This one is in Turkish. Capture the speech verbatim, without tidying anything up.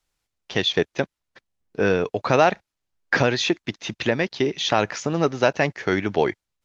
keşfettim. Ee, o kadar karışık bir tipleme ki şarkısının adı zaten Köylü Boy.